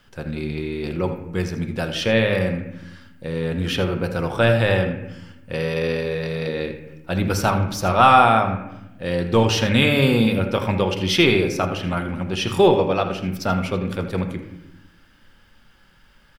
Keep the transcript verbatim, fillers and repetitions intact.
אני לא באיזה מגדל שן, אני יושב בבית הלוחם, אני בשר מבשרם, דור שני, יותר נכון דור שלישי, סבא שלי נהרג במלחמת השחרור, אבל אבא שלי נפצע אנושות במלחמת יום הכיפורים.